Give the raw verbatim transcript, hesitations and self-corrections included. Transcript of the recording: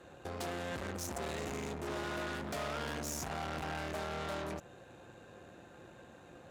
Stay by my side.